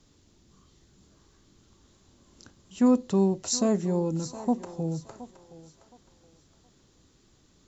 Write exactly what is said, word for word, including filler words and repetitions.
ютуб совенок хоп хоп